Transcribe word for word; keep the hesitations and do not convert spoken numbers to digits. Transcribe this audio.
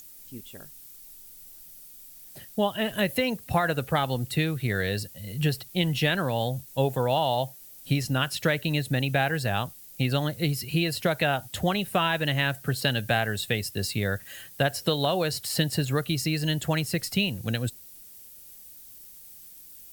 future. Well, I think part of the problem, too, here is just in general, overall, he's not striking as many batters out. He's only he's, he has struck out twenty-five point five percent of batters faced this year. That's the lowest since his rookie season in twenty sixteen, when it was